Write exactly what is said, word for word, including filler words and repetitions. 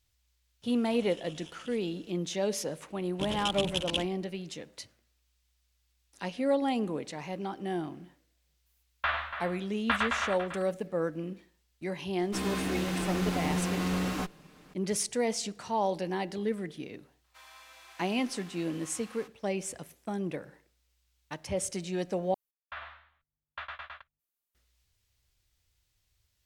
He made it a decree in Joseph when he went out over the land of Egypt. I hear a language I had not known. I relieved your shoulder of the burden. Your hands were freed from the basket. In distress you called, and I delivered you. I answered you in the secret place of thunder. I tested you at the water.